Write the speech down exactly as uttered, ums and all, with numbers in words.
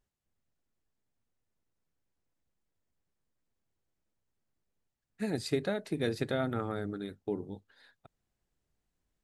হ্যাঁ, সেটা ঠিক আছে, সেটা না হয় মানে করবো।